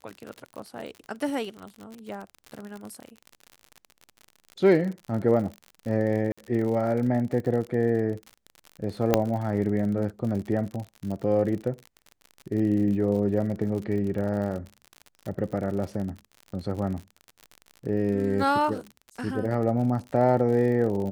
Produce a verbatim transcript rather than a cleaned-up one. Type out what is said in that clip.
cualquier otra cosa. Y antes de irnos, ¿no? Ya terminamos ahí. Sí, aunque bueno, eh, igualmente creo que eso lo vamos a ir viendo es con el tiempo, no todo ahorita. Y yo ya me tengo que ir a, a preparar la cena. Entonces, bueno, eh, si, No, qui- si quieres ajá. hablamos más tarde o